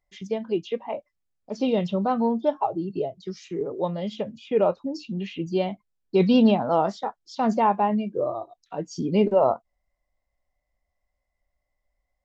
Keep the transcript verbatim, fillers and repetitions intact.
时间可以支配。而且远程办公最好的一点就是我们省去了通勤的时间，也避免了上上下班那个呃挤那个